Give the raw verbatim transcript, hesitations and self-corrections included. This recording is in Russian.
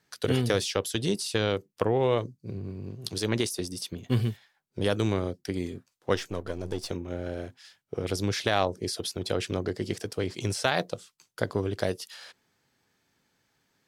который mm. хотелось еще обсудить, про взаимодействие с детьми. Mm-hmm. Я думаю, ты очень много над этим э, размышлял, и, собственно, у тебя очень много каких-то твоих инсайтов, как вовлекать